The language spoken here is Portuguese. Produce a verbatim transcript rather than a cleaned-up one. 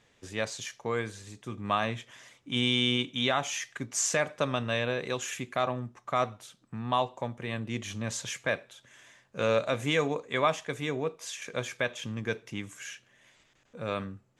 e essas coisas e tudo mais. E, e acho que de certa maneira eles ficaram um bocado mal compreendidos nesse aspecto. Uh, havia, o- eu acho que havia outros aspectos negativos